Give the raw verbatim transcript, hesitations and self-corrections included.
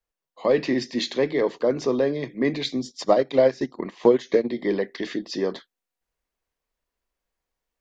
Heute ist die Strecke auf ganzer Länge mindestens zweigleisig und vollständig elektrifiziert.